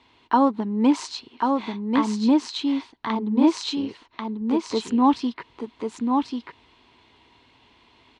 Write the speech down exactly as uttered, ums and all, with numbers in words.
Oh, the mischief! Oh, the mischief! And mischief! And mischief! And mischief! This naughty, this naughty.